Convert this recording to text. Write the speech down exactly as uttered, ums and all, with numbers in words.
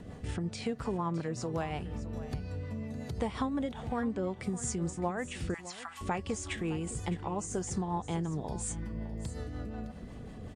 from two kilometers away. The helmeted hornbill consumes large fruits from ficus trees and also small animals.